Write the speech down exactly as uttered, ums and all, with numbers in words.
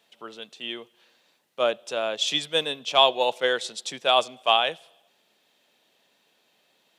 to present to you. But uh, she's been in child welfare since two thousand five.